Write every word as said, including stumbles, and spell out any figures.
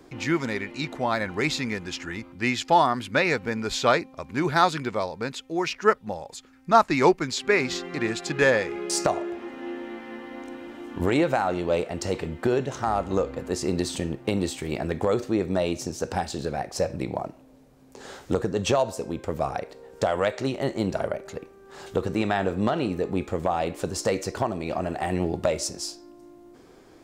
rejuvenated equine and racing industry, these farms may have been the site of new housing developments or strip malls, not the open space it is today. Stop. Reevaluate and take a good hard look at this industry, industry and the growth we have made since the passage of Act seventy-one. Look at the jobs that we provide, directly and indirectly. Look at the amount of money that we provide for the state's economy on an annual basis.